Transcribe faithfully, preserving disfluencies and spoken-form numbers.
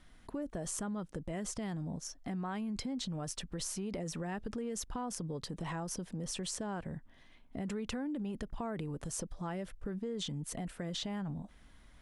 with us some of the best animals, and my intention was to proceed as rapidly as possible to the house of Mister Sutter, and return to meet the party with a supply of provisions and fresh animals.